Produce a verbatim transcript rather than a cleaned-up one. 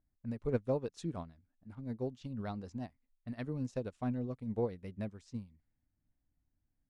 and they put a velvet suit on him and hung a gold chain around his neck, and everyone said a finer looking boy they'd never seen.